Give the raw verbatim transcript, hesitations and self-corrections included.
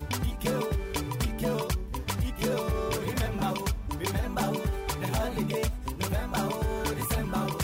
Ikeo, Ikeo, Ikeo. Remember, oh, remember, oh, the holiday, November, oh, December, oh.